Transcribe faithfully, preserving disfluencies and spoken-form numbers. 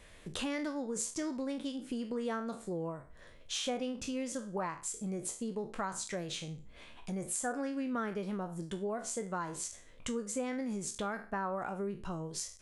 The candle was still blinking feebly on the floor, shedding tears of wax in its feeble prostration, and it suddenly reminded him of the dwarf's advice to examine his dark bower of repose.